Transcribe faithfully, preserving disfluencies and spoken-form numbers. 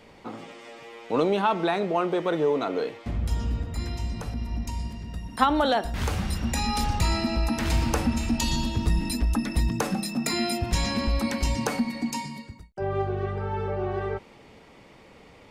म्हणून मी हा blank bond paper घेऊन आलोय. थांब मल्हार.